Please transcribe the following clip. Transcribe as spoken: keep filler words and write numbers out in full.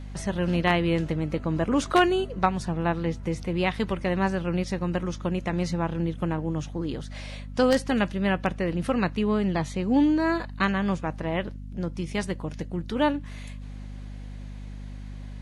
Se reunirá evidentemente con Berlusconi. Vamos a hablarles de este viaje porque además de reunirse con Berlusconi también se va a reunir con algunos judíos. Todo esto en la primera parte del informativo. En la segunda, Ana nos va a traer noticias de corte cultural.